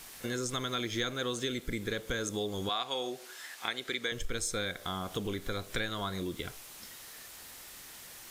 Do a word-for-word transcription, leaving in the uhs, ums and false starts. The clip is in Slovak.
Nezaznamenali žiadne rozdiely pri drepe s voľnou váhou, ani pri bench presse a to boli teda trénovaní ľudia.